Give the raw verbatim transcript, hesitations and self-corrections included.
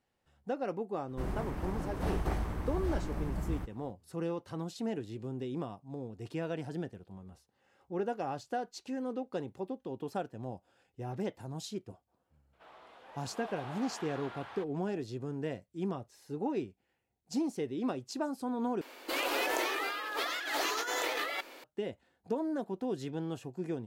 だから僕はあの多分この先どんな職についてもそれを楽しめる自分で今もう出来上がり始めてると思います。俺だから明日地球のどっかにポトッと落とされてもやべえ楽しいと、明日から何してやろうかって思える自分で今すごい人生で今一番その能力で、どんなことを自分の職業に